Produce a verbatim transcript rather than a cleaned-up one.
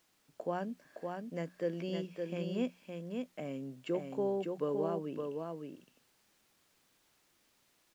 Kwan, Kwan, Natalie Henge, and Joko Bawawi.